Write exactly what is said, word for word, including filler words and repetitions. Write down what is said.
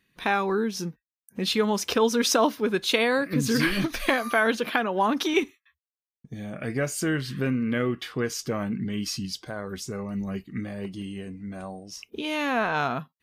powers, and, and she almost kills herself with a chair because her powers are kind of wonky. Yeah, I guess there's been no twist on Macy's powers, though, unlike Maggie and Mel's. Yeah.